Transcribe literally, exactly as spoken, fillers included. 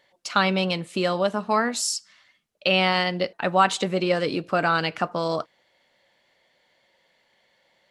timing and feel with a horse. And I watched a video that you put on a couple